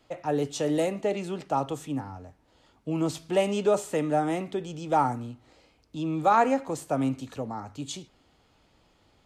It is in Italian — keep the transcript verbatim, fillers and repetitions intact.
all'eccellente risultato finale. Uno splendido assemblamento di divani in vari accostamenti cromatici